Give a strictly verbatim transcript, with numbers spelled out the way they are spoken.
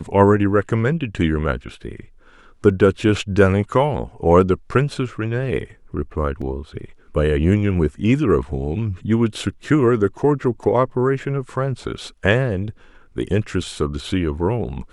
already recommended to your majesty, the Duchess d'Alencon or the Princess Renee, replied Wolsey, by a union with either of whom you would secure the cordial cooperation of Francis and the interests of the See of Rome,